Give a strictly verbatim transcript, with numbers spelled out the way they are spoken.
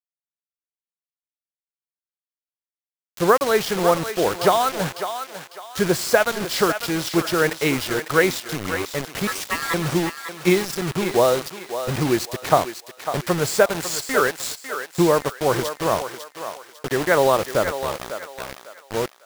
So Revelation one four, John, to the seven churches which are in Asia, grace to you, and peace to him who is and who was and who is to come, and from the seven spirits who are before his throne. Okay, we got a lot of seven.